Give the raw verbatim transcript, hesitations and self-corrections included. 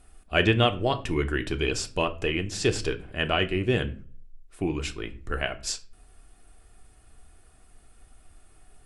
I did not want to agree to this, but they insisted, and I gave in. Foolishly, perhaps.